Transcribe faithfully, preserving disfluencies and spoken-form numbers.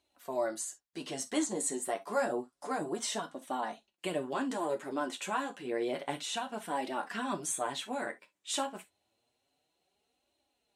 forms. Because businesses that grow, grow with Shopify. Get a one dollar per month trial period at shopify dot com slash work. Shopify.